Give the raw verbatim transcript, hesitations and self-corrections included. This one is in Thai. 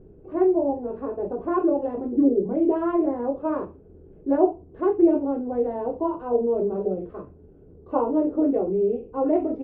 แค่งงอะค่ะแต่สภาพโรงแรมมันอยู่ไม่ได้แล้วค่ะแล้วถ้าเตรียมเงินไว้แล้วก็เอาเงินมาเลยค่ะขอเงินคืนเดี๋ยวนี้เอาเลขบัญชี